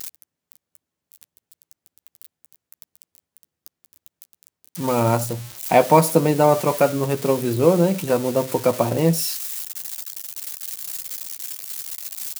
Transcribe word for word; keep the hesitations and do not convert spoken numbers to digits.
Massa. Aí eu posso também dar uma trocada no retrovisor, né? Que já muda um pouco a aparência.